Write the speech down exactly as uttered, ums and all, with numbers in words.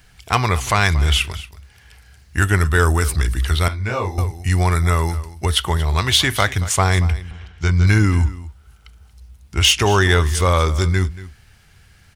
I'm going to find this one. You're going to bear with me because I know you want to know what's going on. Let me see if I can find the new, the story of uh, the new